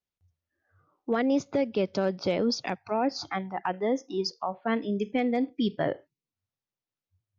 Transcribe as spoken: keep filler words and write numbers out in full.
One is the ghetto-Jews approach and the other is often independent people.